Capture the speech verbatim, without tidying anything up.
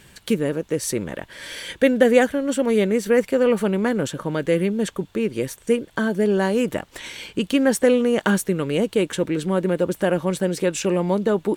κυδεύεται σήμερα. πενηνταδυάχρονος ομογενής βρέθηκε δολοφονημένος σε χωματερή με σκουπίδια στην Αδελαΐδα. Η Κίνα στέλνει αστυνομία και εξοπλισμό αντιμετώπισης ταραχών στα νησιά του Σολομόντα, όπου